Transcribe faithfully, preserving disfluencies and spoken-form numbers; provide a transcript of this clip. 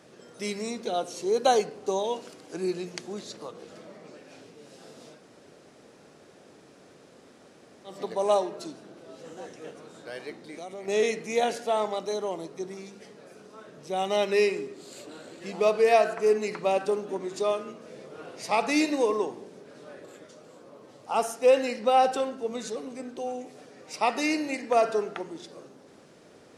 তিনি তার সে দায়িত্ব রিলিঙ্কুইশ করেন। বলা উচিত, কারণ এই ইতিহাসটা আমাদের অনেকেরই জানা নেই, কিভাবে আজকে নির্বাচন কমিশন স্বাধীন হলো। আজকে নির্বাচন কমিশন কিন্তু স্বাধীন নির্বাচন কমিশন।